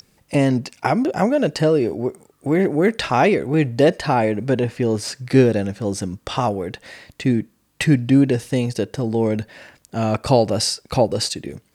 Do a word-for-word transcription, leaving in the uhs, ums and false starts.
And I'm I'm gonna tell you, we're, we're we're tired. We're dead tired, but it feels good and it feels empowered to to do the things that the Lord uh, called us called us to do.